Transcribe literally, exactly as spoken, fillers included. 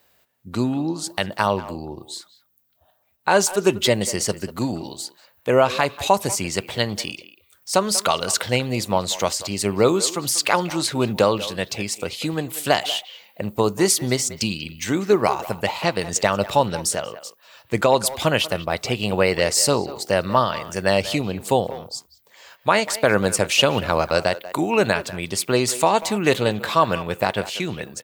Ghouls and Al-Ghouls. As for the genesis of the ghouls, there are hypotheses aplenty. Some scholars claim these monstrosities arose from scoundrels who indulged in a taste for human flesh, and for this misdeed drew the wrath of the heavens down upon themselves. The gods punished them by taking away their souls, their minds, and their human forms. My experiments have shown, however, that ghoul anatomy displays far too little in common with that of humans,